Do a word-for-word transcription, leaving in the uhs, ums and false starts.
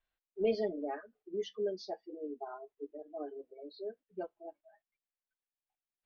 Més enllà, Lluís començà a fer minvar el poder de la noblesa i el clergat.